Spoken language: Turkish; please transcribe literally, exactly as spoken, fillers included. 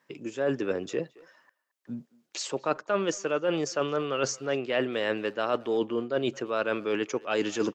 E, güzeldi bence. Sokaktan ve sıradan insanların arasından gelmeyen ve daha doğduğundan itibaren böyle çok ayrıcalıklı